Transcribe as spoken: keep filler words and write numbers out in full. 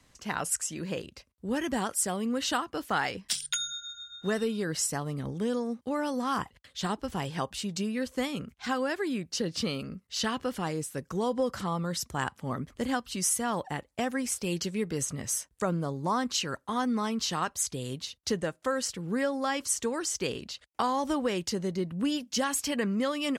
tasks you hate? What about selling with Shopify? Whether you're selling a little or a lot, Shopify helps you do your thing, however you cha-ching. Shopify is the global commerce platform that helps you sell at every stage of your business. From the launch your online shop stage to the first real-life store stage, all the way to the did we just hit a million